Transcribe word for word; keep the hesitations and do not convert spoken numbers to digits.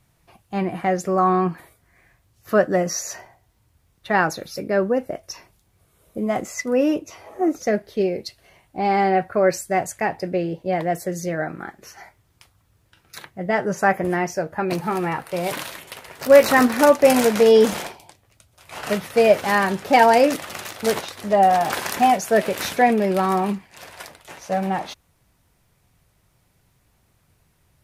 And it has long footless trousers to go with it. Isn't that sweet? That's so cute. And of course, that's got to be, yeah, that's a zero month. And that looks like a nice little coming home outfit, which I'm hoping would be, would fit um, Kelly, which the pants look extremely long. So I'm not sure.